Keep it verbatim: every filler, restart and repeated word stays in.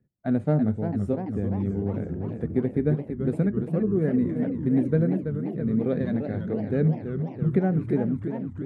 أنا فاهمك هو بالضبط يعني هو أنت كده، كده بس أنا كنت برضه يعني بالنسبة لي أنا يعني من رأيي أنا ك كقدّام ممكن أعمل كده، ممكن